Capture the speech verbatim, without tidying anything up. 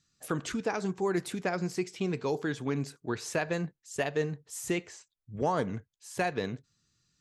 From two thousand four to two thousand sixteen, the Gophers' wins were seven, seven, six, one, seven.